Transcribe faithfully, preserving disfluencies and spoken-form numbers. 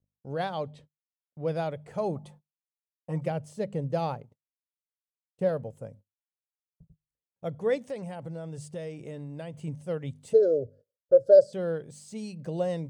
route without a coat and got sick and died. Terrible thing. A great thing happened on this day in nineteen thirty-two. Professor C. Glenn